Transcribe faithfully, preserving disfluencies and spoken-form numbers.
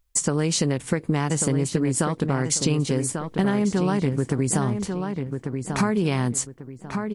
Installation at Frick Madison is the result of our exchanges, and I am delighted with the result. Party ads.